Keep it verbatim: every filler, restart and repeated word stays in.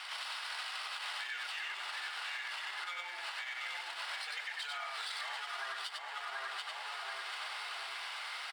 Take a job, there's no road, no road, no road.